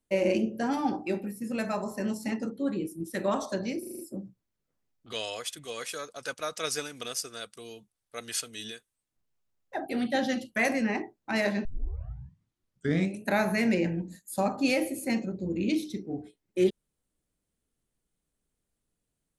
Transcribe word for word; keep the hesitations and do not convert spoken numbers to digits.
É, então, eu preciso levar você no centro turismo. Você gosta disso? Gosto, gosto, a- até para trazer lembranças, né, pro, pra minha família. É porque muita gente pede, né? Aí a gente tem que trazer mesmo. Só que esse centro turístico,